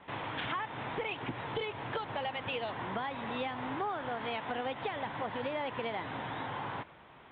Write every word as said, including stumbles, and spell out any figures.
Hat-trick, tricota le ha metido. Vaya modo de aprovechar las posibilidades que le dan.